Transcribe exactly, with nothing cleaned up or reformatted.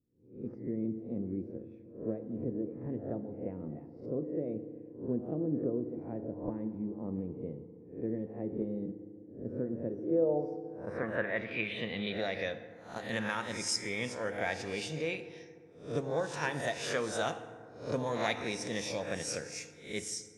experience and research, right? Because it kind of doubles down on that. So let's say when someone goes and tries to find you on LinkedIn, they're going to type in a certain set of skills, a certain set of education, and maybe like a an amount of experience or a graduation date. The more times that shows up, the more likely it's going to show up in a search. It's